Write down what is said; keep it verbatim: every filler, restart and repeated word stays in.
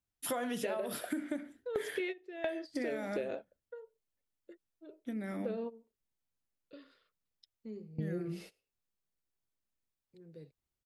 Freue mich ja, auch. Das geht, ja, stimmt, ja. ja. Genau. So. Mhm. Ja. In Berlin.